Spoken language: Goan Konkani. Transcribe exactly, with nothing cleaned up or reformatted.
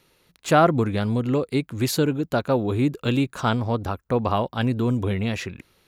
चार भुरग्यांमदलो एक विसर्ग ताका वहीद अली खान हो धाकटो भाव आनी दोन भयणी आशिल्लीं.